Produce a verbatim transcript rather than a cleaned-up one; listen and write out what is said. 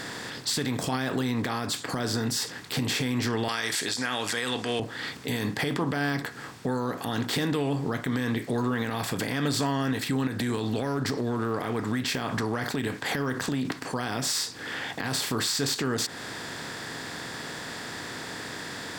Sitting quietly in God's presence can change your life is now available in paperback or on Kindle. Recommend ordering it off of Amazon. If you want to do a large order, I would reach out directly to Paraclete Press. Ask for Sister